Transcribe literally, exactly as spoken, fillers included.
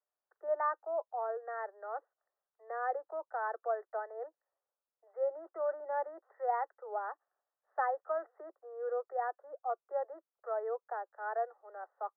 केलाको ulnar नस, नाडीको carpel tunnel, genitourinary ट्र्याक्ट वा cycle seat neuropathy अत्यधिक प्रयोगका कारण हुन सक्छ।